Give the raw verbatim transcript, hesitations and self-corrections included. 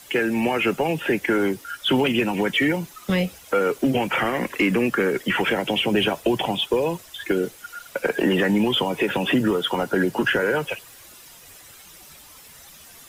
qu'elle, moi je pense, c'est que souvent ils viennent en voiture oui. euh, ou en train, et donc euh, il faut faire attention déjà au transport, parce que euh, les animaux sont assez sensibles à ce qu'on appelle le coup de chaleur.